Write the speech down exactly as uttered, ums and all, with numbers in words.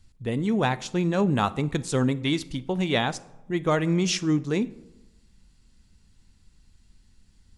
Then you actually know nothing concerning these people, he asked, regarding me shrewdly.